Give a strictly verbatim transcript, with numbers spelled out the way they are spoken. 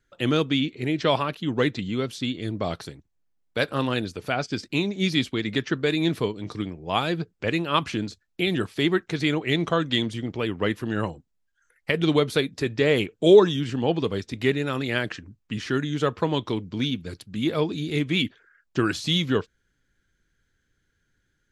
M L B, N H L hockey, right to U F C and boxing. BetOnline is the fastest and easiest way to get your betting info, including live betting options and your favorite casino and card games you can play right from your home. Head to the website today or use your mobile device to get in on the action. Be sure to use our promo code BLEAV, that's B L E A V, to receive your